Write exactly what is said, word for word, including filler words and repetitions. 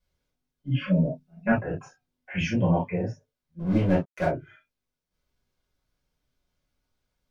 Ils fondent un quintet, puis jouent dans l'orchestre de Louis Metcalfe.